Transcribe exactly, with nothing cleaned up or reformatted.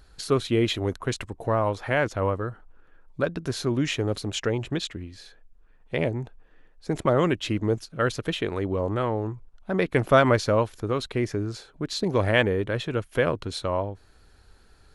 Association with Christopher Quarles has, however, led to the solution of some strange mysteries, and, since my own achievements are sufficiently well known, I may confine myself to those cases which single-handed I should have failed to solve.